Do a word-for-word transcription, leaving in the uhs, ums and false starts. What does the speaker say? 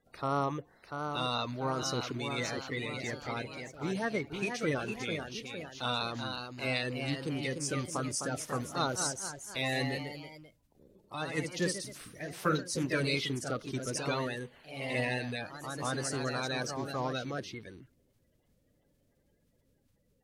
Com. Um, we're on social media at Creating Idea Pod. We have a Patreon page, um, and you can get some fun stuff from us, and uh, it's just for some donations to help keep us going, and uh, honestly, we're not asking for all that much even.